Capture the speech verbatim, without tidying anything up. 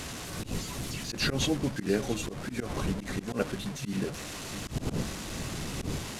Cette chanson populaire reçoit plusieurs prix décrivant la petite ville.